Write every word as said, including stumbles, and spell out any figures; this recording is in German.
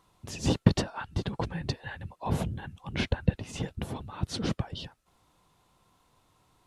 Sie sich bitte an, die Dokumente in einem offenen und standardisierten Format zu speichern.